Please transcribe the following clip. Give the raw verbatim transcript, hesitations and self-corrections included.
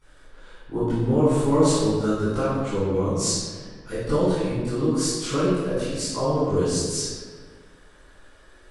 will be more forceful than the tactual ones. I told him to look straight at his own wrists.